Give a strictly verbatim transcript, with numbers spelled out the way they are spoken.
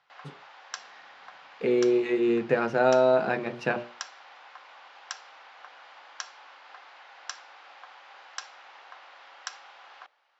eh, te vas a, a enganchar.